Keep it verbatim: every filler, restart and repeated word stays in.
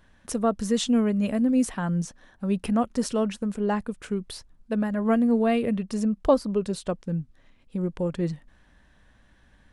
of our position are in the enemy's hands, and we cannot dislodge them for lack of troops. The men are running away, and it is impossible to stop them," he reported.